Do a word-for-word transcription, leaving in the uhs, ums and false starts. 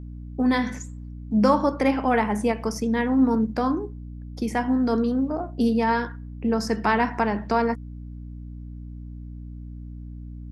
unas dos o tres horas así a cocinar un montón, quizás un domingo, y ya lo separas para toda la